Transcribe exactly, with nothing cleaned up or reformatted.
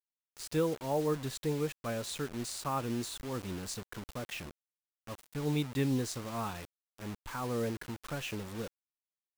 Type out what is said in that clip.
Still all were distinguished by a certain sodden swarthiness of complexion, a filmy dimness of eye, and pallor and compression of lip.